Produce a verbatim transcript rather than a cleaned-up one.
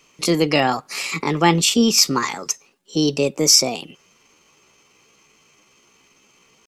to the girl, and when she smiled, he did the same.